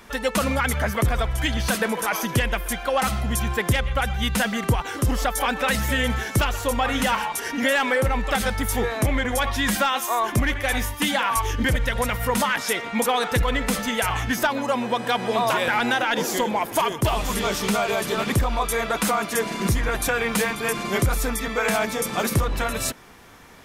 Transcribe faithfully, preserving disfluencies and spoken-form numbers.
tegeko n'umwamikazi bakaza kwigisha demokarasi igenda Afrika warakubititse gay pride yitabirwa kurusha fundraising za Somalia inga y'amayobora mutagatifu mu miri wa Jesus muri Karistia imbe bitego na fromage mugabo gatego n'ingutiya bisankura mu bagabo nzata nararisoma fapa national yaje nari kamagenda kanje injira cyari ndende nkase ndi imbere yanjye Aristotle